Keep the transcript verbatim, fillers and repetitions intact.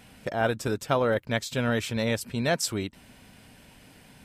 added to the Telerik Next Generation A S P NetSuite,